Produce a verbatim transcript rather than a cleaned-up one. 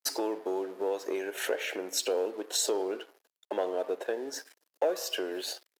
scoreboard was a refreshment stall which sold, among other things, oysters.